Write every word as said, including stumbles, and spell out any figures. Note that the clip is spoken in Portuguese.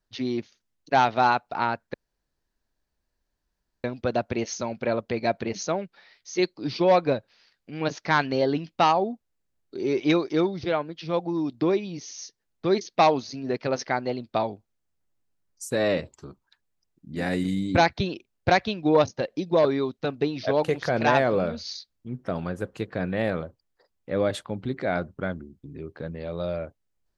de travar a tampa da pressão para ela pegar a pressão, você joga umas canelas em pau. Eu, eu geralmente jogo dois, dois pauzinhos daquelas canelas em pau. Certo. E aí. Pra quem, pra quem gosta, igual eu, também É jogo porque uns canela. cravinhos. Então, mas é porque canela eu acho complicado pra mim, entendeu? Canela